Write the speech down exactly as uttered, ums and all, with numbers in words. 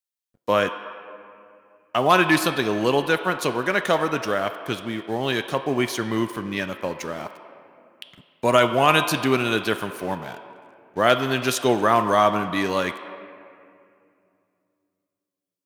but I want to do something a little different. So we're going to cover the draft because we we're only a couple weeks removed from the N F L draft. But I wanted to do it in a different format. Rather than just go round robin and be like,